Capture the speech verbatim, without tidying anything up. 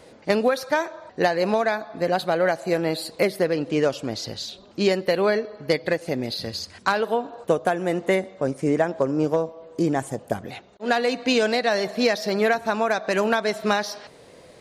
En Huesca, la demora de las valoraciones es de veintidós meses y en Teruel de trece meses, algo totalmente, coincidirán conmigo, inaceptable. Una ley pionera, decía, señora Zamora, pero una vez más